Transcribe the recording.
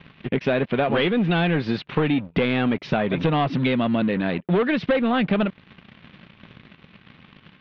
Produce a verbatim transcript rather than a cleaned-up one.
Excited for that one. Ravens-Niners is pretty damn exciting. It's an awesome game on Monday night. We're going to spade the line coming up.